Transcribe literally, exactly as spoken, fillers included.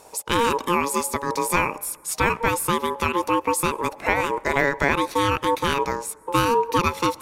and irresistible desserts. Start by saving thirty-three percent with Prime Butter, Body Care, and Candles. Then get a fifty